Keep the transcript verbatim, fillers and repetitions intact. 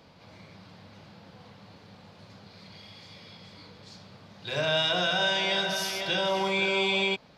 لا يستوي